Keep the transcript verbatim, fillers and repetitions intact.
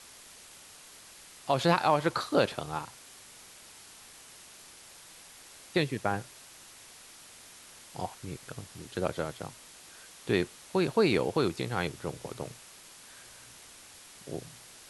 哦，是他哦，是课程啊，兴趣班。哦，你嗯，你知道知道知道，对，会会有会有经常有这种活动。我